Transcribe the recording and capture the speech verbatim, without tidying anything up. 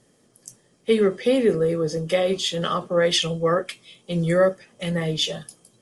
He repeatedly was engaged in operational work in Europe and Asia.